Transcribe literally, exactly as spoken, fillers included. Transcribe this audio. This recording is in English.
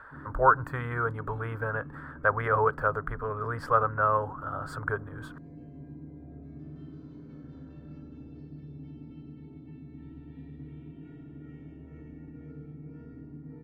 important to you and you believe in it, that we owe it to other people to at least let them know uh, some good news.